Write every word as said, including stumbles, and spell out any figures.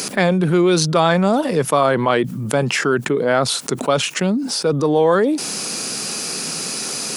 "And who is Dinah, if I might venture to ask the question?" said the Lory.